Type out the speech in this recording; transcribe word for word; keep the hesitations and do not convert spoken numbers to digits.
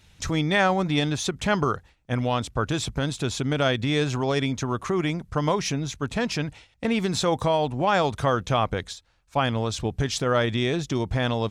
between now and the end of September, and wants participants to submit ideas relating to recruiting, promotions, retention, and even so-called wildcard topics. Finalists will pitch their ideas to a panel of